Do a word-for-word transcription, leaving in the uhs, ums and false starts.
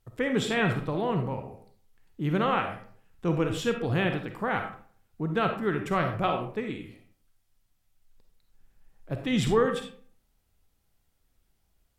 are famous hands with the longbow. Even I, though but a simple hand at the craft, would not fear to try a bout with thee." At these words